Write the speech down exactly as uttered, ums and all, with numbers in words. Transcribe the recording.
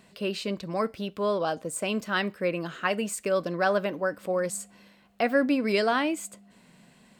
to more people while at the same time creating a highly skilled and relevant workforce ever be realized?